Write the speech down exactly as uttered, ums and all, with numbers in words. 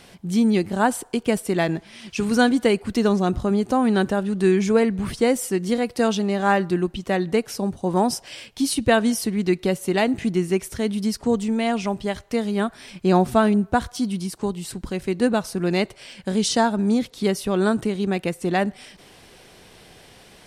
Digne, Grasse et Castellane. Je vous invite à écouter dans un premier temps une interview de Joël Bouffiès, directeur général de l'hôpital d'Aix-en-Provence, qui supervise celui de Castellane, puis des extraits du discours du maire Jean-Pierre Therrien et enfin une partie du discours du sous-préfet de Barcelonnette, Richard Mir, qui assure l'intérim à Castellane.